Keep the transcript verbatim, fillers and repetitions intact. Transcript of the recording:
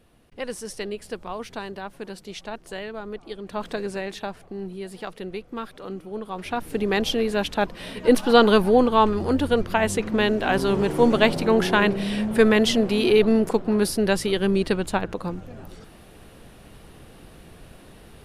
Ja, das ist der nächste Baustein dafür, dass die Stadt selber mit ihren Tochtergesellschaften hier sich auf den Weg macht und Wohnraum schafft für die Menschen in dieser Stadt. Insbesondere Wohnraum im unteren Preissegment, also mit Wohnberechtigungsschein für Menschen, die eben gucken müssen, dass sie ihre Miete bezahlt bekommen.